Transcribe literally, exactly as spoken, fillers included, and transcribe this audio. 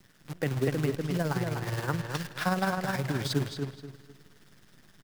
เป็นวิตามินที่ละลายในน้ำฆ่าร่างกายดูดซึม